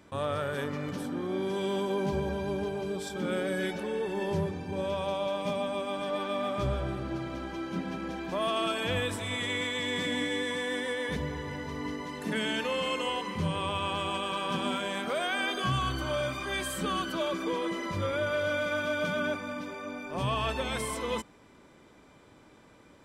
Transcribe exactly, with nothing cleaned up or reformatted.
I'm to say goodbye. Paesi che non ho mai veduto e vissuto con te. Adesso